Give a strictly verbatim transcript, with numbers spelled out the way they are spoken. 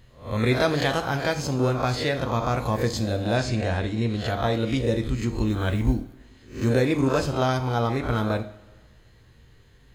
Pemerintah mencatat angka kesembuhan pasien terpapar covid sembilan belas hingga hari ini mencapai lebih dari tujuh puluh lima ribu. Jumlah ini berubah setelah mengalami penambahan